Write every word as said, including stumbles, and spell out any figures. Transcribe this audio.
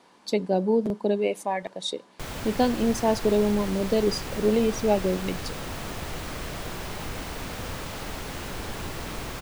އެކަމަކު ގަބޫލު ނުކުރެވޭފައި ޑަކަށެއް މިކަން އިހްސާސް ކުރެވުމުން މުދައްރިސު ރުޅި އިސްވާ ގޮތްވެއްޖެ